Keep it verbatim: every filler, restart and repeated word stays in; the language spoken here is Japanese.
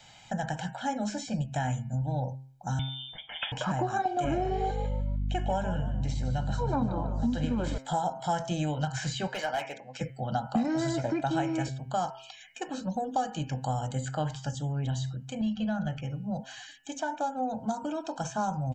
なんか宅配のお寿司みたいのをあ宅配の結構あるんですよ。なんかその本当にパ, パーティー用なんか寿司おけじゃないけども結構なんかお寿司がいっぱい入ったやつとか、結構そのホームパーティーとかで使う人たち多いらしくって人気なんだけども、でちゃんとあのマグロとかサーモン